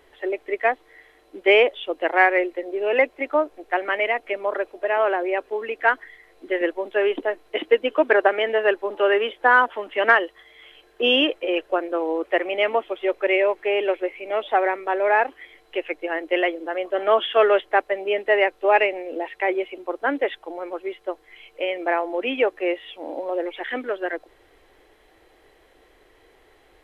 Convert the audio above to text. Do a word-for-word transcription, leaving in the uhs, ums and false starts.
eléctricas de soterrar el tendido eléctrico, de tal manera que hemos recuperado la vía pública desde el punto de vista estético, pero también desde el punto de vista funcional. Y eh, cuando terminemos, pues yo creo que los vecinos sabrán valorar que efectivamente el ayuntamiento no solo está pendiente de actuar en las calles importantes, como hemos visto en Bravo Murillo, que es uno de los ejemplos de recuperación